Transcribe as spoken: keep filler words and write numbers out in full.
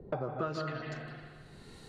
have a buzz cut.